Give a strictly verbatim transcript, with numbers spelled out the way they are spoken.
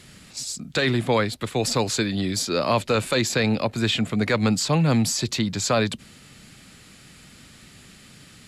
Daily Voice before Seoul City News. After facing opposition from the government, Songnam City decided to